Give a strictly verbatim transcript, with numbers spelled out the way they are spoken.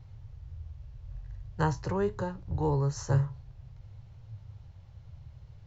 настройка голоса